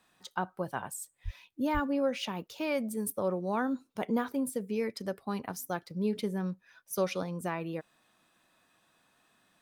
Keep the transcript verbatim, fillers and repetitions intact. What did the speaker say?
up with us. Yeah, we were shy kids and slow to warm, but nothing severe to the point of selective mutism, social anxiety, or